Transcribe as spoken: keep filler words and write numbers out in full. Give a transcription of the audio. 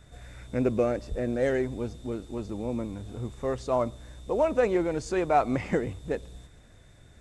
in the bunch, and Mary was, was, was the woman who first saw him. But one thing you're going to see about Mary that